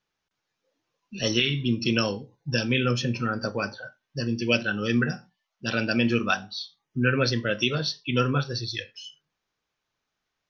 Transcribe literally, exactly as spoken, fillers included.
La Llei vint-i-nou de mil nou-cents noranta-quatre, de vint-i-quatre de novembre, d'arrendaments urbans, normes imperatives i normes decisions.